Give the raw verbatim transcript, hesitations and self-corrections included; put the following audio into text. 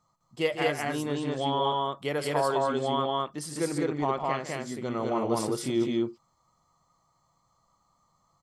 Get, get as, as lean as you, as you want, want, get as get hard as, hard as you want. want. This is going to be the podcast that you're going to want to listen to.